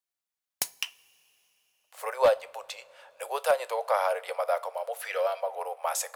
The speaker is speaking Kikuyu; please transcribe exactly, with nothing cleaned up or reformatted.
Bũrũri wa Djibouti nĩguo ũtanyĩtwo gũkaharĩria mathako ma mũbira wa magũrũ ma